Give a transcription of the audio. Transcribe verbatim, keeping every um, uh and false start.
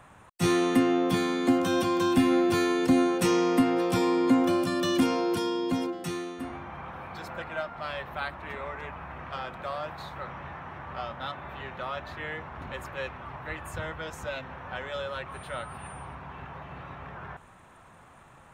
Just picking up my factory ordered uh, Dodge from uh, Mountain View Dodge here. It's been great service and I really like the truck.